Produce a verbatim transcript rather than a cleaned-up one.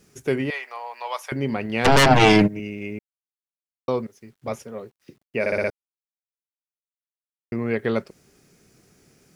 este día y no, no va a ser ni mañana ni, ni... Sí, va a ser hoy. Ya un día que la tu...